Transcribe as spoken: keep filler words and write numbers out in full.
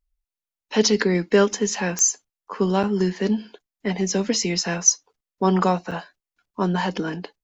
Pettigrew built his house, Coolah Luthin, and his overseer's house, Wongotha, on the headland.